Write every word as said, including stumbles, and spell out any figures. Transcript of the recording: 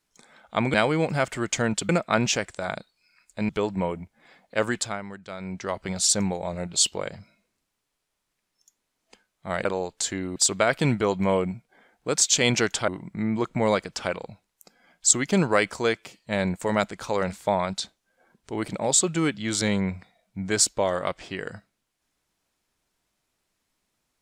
I'm now we won't have to return to, I'm going to uncheck that and build mode every time we're done dropping a symbol on our display. All right, title to, so back in build mode, let's change our title, look more like a title. So we can right click and format the color and font, but we can also do it using this bar up here.